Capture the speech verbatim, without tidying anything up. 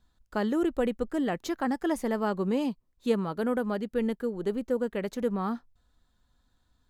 கல்லூரி படிப்புக்கு லட்சக்கணக்குல செலவாகுமே... என் மகனோட மதிப்பெண்ணுக்கு உதவித்தொகை கெடைச்சிடுமா...